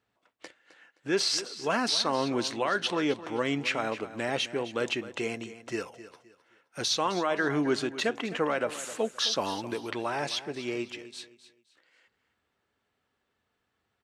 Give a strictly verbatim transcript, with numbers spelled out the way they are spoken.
This last song was largely a brainchild of Nashville legend Danny Dill, a songwriter who was attempting to write a folk song that would last for the ages.